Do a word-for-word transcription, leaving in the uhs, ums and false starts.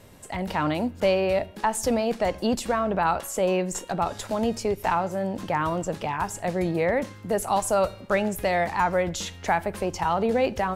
and counting. They estimate that each roundabout saves about twenty-two thousand gallons of gas every year. This also brings their average traffic fatality rate down